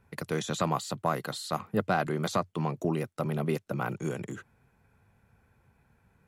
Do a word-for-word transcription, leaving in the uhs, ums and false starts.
eikä töissä samassa paikassa ja päädyimme sattuman kuljettamina viettämään yön yhdessä.